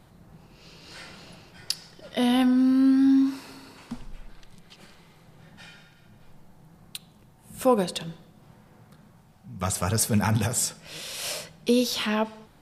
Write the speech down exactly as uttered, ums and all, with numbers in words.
Um, vorgestern. Was war das für ein Anlass? Ich habe